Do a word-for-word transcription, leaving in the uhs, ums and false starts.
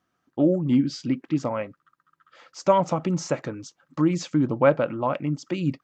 All new sleek design. Start up in seconds. Breeze through the web at lightning speed.